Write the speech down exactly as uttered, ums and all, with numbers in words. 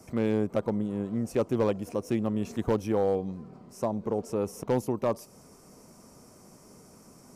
Mamy taką inicjatywę legislacyjną, jeśli chodzi o sam proces konsultacji.